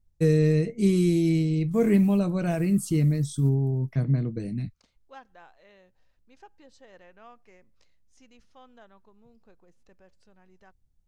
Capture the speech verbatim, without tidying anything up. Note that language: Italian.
eh, e vorremmo lavorare insieme su Carmelo Bene. Guarda, eh, mi fa piacere, no, che si diffondano comunque queste personalità